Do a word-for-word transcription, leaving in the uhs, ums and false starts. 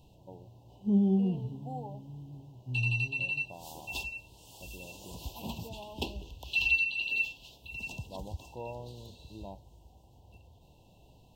Oh. Hmm. Búho. Vamos con la